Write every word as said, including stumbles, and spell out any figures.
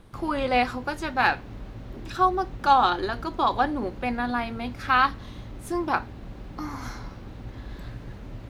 คุยเลยเขาก็จะแบบเข้ามากอดแล้วก็บอกว่าหนูเป็นอะไรไหมคะซึ่งแบบ